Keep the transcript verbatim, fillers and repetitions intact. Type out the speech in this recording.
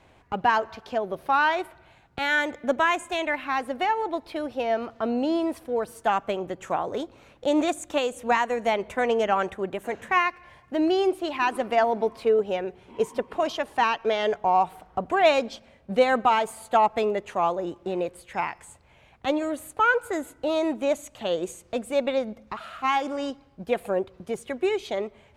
about to kill the five, and the bystander has available to him a means for stopping the trolley. In this case, rather than turning it onto a different track, the means he has available to him is to push a fat man off a bridge, thereby stopping the trolley in its tracks. And your responses in this case exhibited a highly different distribution